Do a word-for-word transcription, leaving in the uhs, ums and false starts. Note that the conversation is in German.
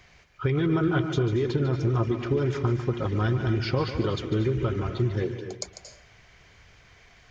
Ringelmann absolvierte nach dem Abitur in Frankfurt am Main eine Schauspielausbildung bei Martin Held.